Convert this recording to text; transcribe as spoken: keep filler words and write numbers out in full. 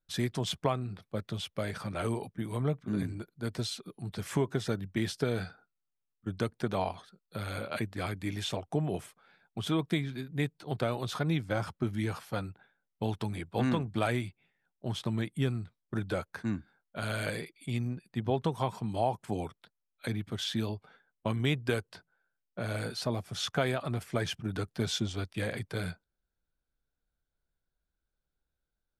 so het ons plan wat ons by gaan hou op die oomblik, mm. en dit is om te fokus dat die beste produkte daar uh, uit die dealie sal kom, of ons wil ook nie, net onthou, ons gaan nie wegbeweeg van biltong nie. Biltong mm. bly ons nommer een produk, mm. uh, en die biltong gaan gemaak word uit die perseel, maar met dit uh, sal daar verskeie ander vleisprodukte, soos wat jy uit 'n